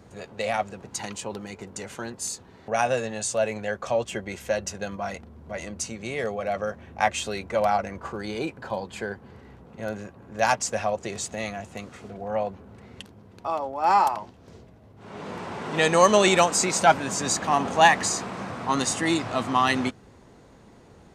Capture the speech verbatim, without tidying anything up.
that they have the potential to make a difference, rather than just letting their culture be fed to them by, by M T V or whatever, actually go out and create culture. You know, th that's the healthiest thing, I think, for the world. Oh, wow. You know, normally you don't see stuff that's this complex on the street of mine.